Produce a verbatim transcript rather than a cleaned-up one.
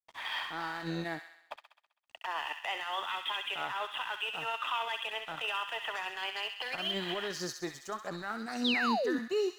Uh, no. Uh, and I'll I'll talk to you. Uh, I'll t- I'll give you a call. I get into uh, the office around nine nine thirty. I mean, what is this bitch drunk? I'm around nine nine thirty.